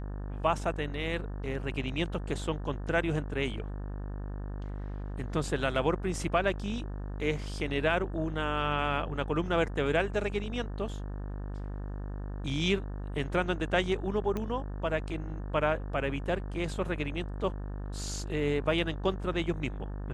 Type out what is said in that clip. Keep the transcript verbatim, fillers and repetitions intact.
vas a tener eh, requerimientos que son contrarios entre ellos. Entonces la labor principal aquí es generar una, una columna vertebral de requerimientos y ir entrando en detalle uno por uno para, que, para, para evitar que esos requerimientos eh, vayan en contra de ellos mismos.